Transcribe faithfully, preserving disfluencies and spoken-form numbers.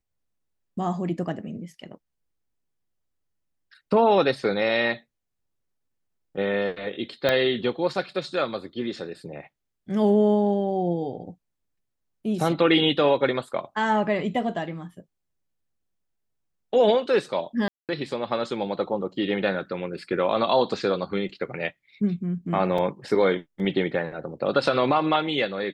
ワーホリとかでもいいんですけど。そうですね。えー行きたい旅行先としてはまずギリシャですね。おー、いいっサンすね。トリーニ島わかりますか？ああ、わかる。行ったことあります。お、本当ですか？はい。ぜひその話もまた今度聞いてみたいなと思うんですけど、あの青と白の雰囲気とかね、うんうんうん。あの、すごい見てみたいなと思った。私あの、マンマミーヤの映